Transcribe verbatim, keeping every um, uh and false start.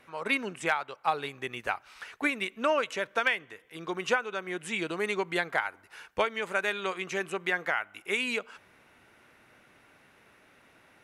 rinunziato alle indennità. Quindi noi certamente, incominciando da mio zio Domenico Biancardi, poi mio fratello Vincenzo Biancardi e io,